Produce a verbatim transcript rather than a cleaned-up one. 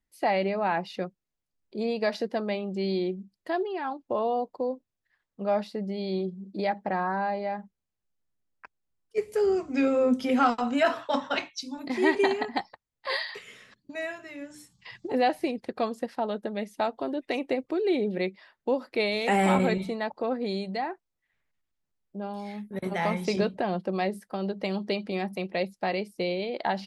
Sério, eu acho. E gosto também de caminhar um pouco, gosto de ir à praia. Que tudo! Que hobby ótimo! Queria. Meu Deus. Mas assim, tu- como você falou também, só quando tem tempo livre, porque com a É, rotina corrida, não, não consigo verdade. tanto, mas quando tem um tempinho assim para espairecer, acho